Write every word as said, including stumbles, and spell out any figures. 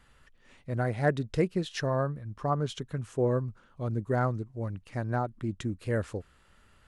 And I had to take his charm and promise to conform on the ground that one cannot be too careful.